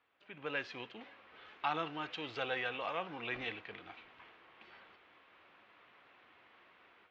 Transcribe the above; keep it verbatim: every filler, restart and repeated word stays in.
ስፒድ በላይ ሲወጡ አላርማቸው እዛ ላይ ያለው አላርም ለኛ ይልክልናል